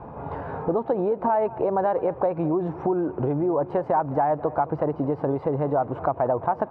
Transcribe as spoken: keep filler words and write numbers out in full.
तो दोस्तों ये था एक एम आधार ऐप का एक यूज़फुल रिव्यू। अच्छे से आप जाए तो काफ़ी सारी चीज़ें सर्विसेज है जो आप उसका फ़ायदा उठा सकते हैं।